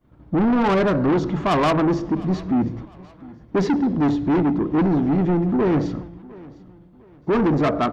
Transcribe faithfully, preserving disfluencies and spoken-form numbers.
Um não era dos que falavam nesse tipo de espírito. Esse tipo de espírito, eles vivem de doença. Quando eles atacam